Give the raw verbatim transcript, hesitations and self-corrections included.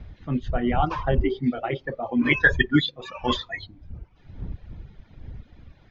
von zwei Jahren halte ich im Bereich der Barometer für durchaus ausreichend.